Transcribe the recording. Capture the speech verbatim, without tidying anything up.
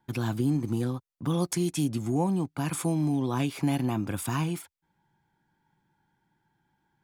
Vedľa Windmill bolo cítiť vôňu parfúmu Leichner number päť